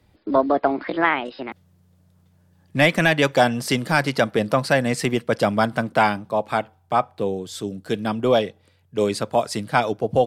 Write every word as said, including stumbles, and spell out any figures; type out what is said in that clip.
บ่บ่ต้องขึ้นหลายสินะในขณะเดียวกันสินค้าที่จำเป็นต้องใช้ในชีวิตประจำวันต่างๆก็พัดปรับตัวสูงขึ้นนําด้วยโดยเฉพาะสินค้าอุปโภค